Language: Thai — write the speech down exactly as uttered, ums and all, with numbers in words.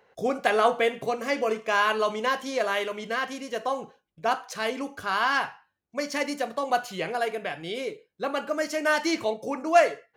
คุณแต่เราเป็นคนให้บริการเรามีหน้าที่อะไรเรามีหน้าที่ที่จะต้องรับใช้ลูกค้าไม่ใช่ที่จะต้องมาเถียงอะไรกันแบบนี้แล้วมันก็ไม่ใช่หน้าที่ของคุณด้วย